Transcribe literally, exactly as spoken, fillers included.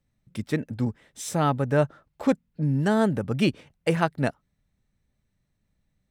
kitchen ꯑꯗꯨ ꯁꯥꯕꯗ ꯈꯨꯠ ꯅꯥꯟꯗꯕꯒꯤ ꯑꯩꯍꯥꯛꯅ